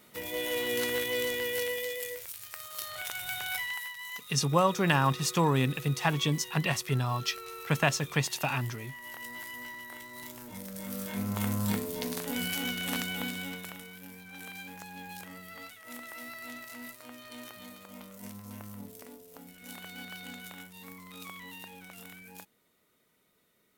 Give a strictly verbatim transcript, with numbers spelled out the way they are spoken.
is a world-renowned historian of intelligence and espionage, Professor Christopher Andrew.